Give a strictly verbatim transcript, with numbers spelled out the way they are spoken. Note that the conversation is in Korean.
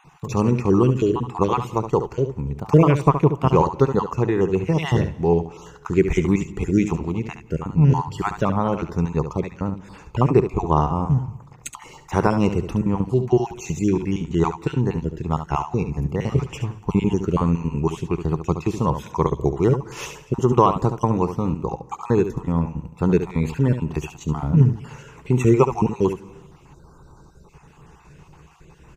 저는 결론적으로 돌아갈 수밖에 없다고 봅니다. 돌아갈 수밖에 없다. 어떤 역할이라도 해야 돼. 뭐 그게 백의, 백의 종군이 됐든 음. 뭐 기관장 하나를 드는 역할이든 당대표가 음. 자당의 대통령 후보 지지율이 이제 역전된 것들이 막 나오고 있는데 그렇죠. 본인이 그런 모습을 계속 버틸 수는 없을 거라고 보고요. 좀 더 안타까운 것은 뭐 박근혜 대통령 전 대통령이 삼 년 되셨지만 음. 저희가 보는 모습